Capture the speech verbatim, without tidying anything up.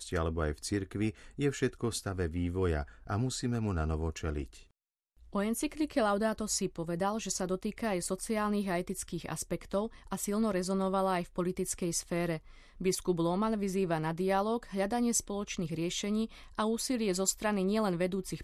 alebo aj v cirkvi, je všetko v stave vývoja a musíme mu na novo čeliť. O encyklike Laudato Si povedal, že sa dotýka aj sociálnych a etických aspektov a silno rezonovala aj v politickej sfére. Biskup Lohmann vyzýva na dialóg, hľadanie spoločných riešení a úsilie zo strany nielen vedúcich